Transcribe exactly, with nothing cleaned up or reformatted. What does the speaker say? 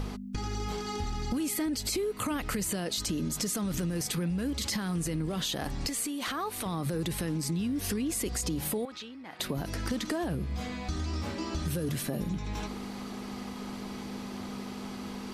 We sent two crack research teams to some of the most remote towns in Russia to see how far Vodafone's new three sixty four G network could go. Vodafone.